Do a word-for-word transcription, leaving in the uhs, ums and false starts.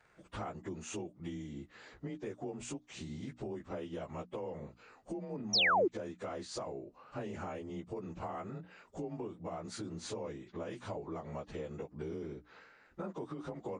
ท่านจงโชคดีมีแต่ความสุขขีโพยภัยอย่ามาต้องความมุ่นมองใจกายเศร้าให้หายหนีพ้นผ่านความเบิกบานสื่นซอยไหลเข่าหลังมาแทนดอกเด้อนั่นก็คือคำกลอน